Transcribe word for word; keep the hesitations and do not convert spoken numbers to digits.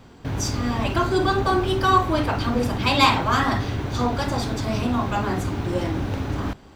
ใช่ก็คือเบื้องต้นพี่ก็คุยกับทางบริษัทให้แหละว่าเขาก็จะชดเชยให้น้องประมาณสองเดือน